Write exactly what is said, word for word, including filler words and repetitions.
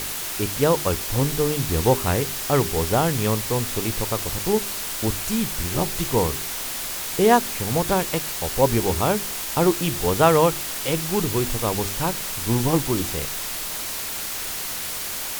এতিয়াও আভ্যন্তৰীণ ব্যৱসায় আৰু বজাৰ নিয়ন্ত্ৰণ চলি থকা কথাটো অতি বিৰক্তিকৰ। এয়া ক্ষমতাৰ এক অপব্যৱহাৰ আৰু ই বজাৰৰ একগোট হৈ থকা অৱস্থাক দুৰ্বল কৰিছে।